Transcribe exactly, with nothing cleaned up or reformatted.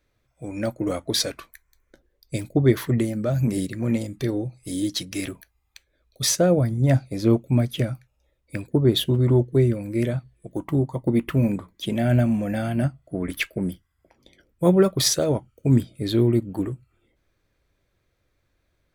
Olunaku lwakusatu enkuba efudde emba ng'erimu n'empewo ey'ekigero. Ku ssaawa nnya ez'okumakya enkuba esuubirwa okweyongera okutuuka ku bitundu kinaana mu munaana ku buli kikumi. Wabula ku ssaawa kkumi ez'olweggulo